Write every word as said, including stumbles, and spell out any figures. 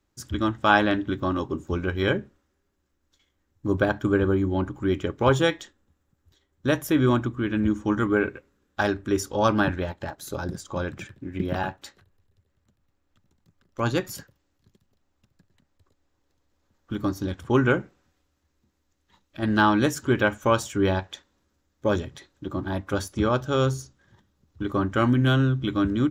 Just click on File and click on Open Folder here. Go back to wherever you want to create your project. Let's say we want to create a new folder where I'll place all my React apps. So I'll just call it React Projects. Click on Select Folder. And now let's create our first React project. Click on I trust the authors. Click on Terminal. Click on New